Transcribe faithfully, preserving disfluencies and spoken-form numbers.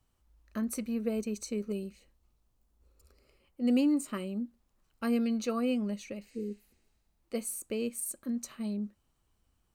and to be ready to leave. In the meantime, I am enjoying this refuge, this space and time,